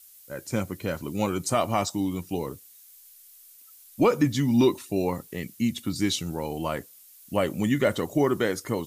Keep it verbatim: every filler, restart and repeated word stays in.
at Tampa Catholic, one of the top high schools in Florida. What did you look for in each position role? Like, like when you got your quarterbacks coach,